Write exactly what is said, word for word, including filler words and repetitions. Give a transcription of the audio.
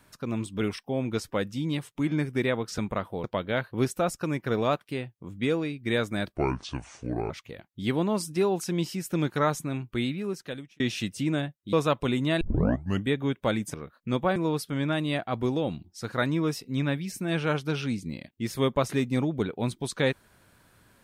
с брюшком господине в пыльных дырявых сампроходах, сапогах, в истасканной крылатке, в белой, грязной от пальцев фуражке. Его нос сделался мясистым и красным, появилась колючая щетина, глаза полиняли, бегают по лицам. Но памятало воспоминание о былом, сохранилась ненавистная жажда жизни, и свой последний рубль он спускает